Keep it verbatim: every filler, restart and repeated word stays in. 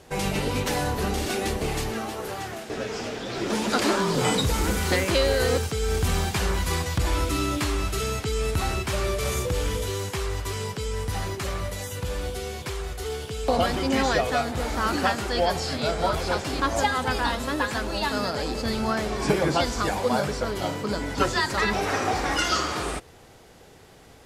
Thank you.我们今天晚上就是要看这个企鹅，它身高大概三十三公分而已，是因为现场不能摄影，不能拍照。